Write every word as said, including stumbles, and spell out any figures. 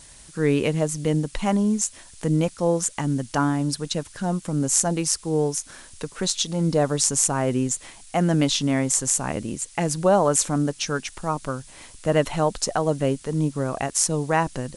It has been the pennies, the nickels, and the dimes which have come from the Sunday schools, the Christian Endeavor societies, and the missionary societies, as well as from the church proper, that have helped to elevate the Negro at so rapid